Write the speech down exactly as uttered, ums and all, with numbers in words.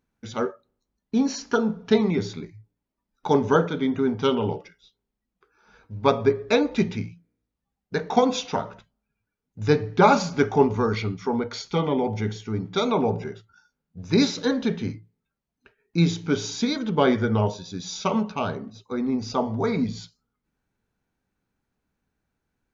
are instantaneously converted into internal objects. But the entity, the construct that does the conversion from external objects to internal objects, this entity is perceived by the narcissist sometimes, or in some ways,